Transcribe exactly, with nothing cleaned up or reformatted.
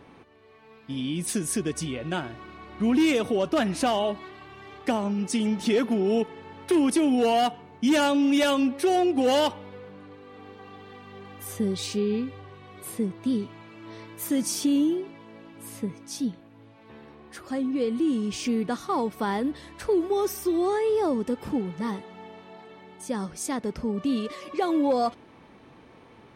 一次次的劫难如烈火煅烧，钢筋铁骨铸就我泱泱中国。此时此地此情此境，穿越历史的浩繁，触摸所有的苦难。脚下的土地让我